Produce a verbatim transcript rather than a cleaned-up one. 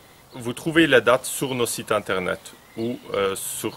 Vous trouvez les dates sur nos sites internet ou euh, sur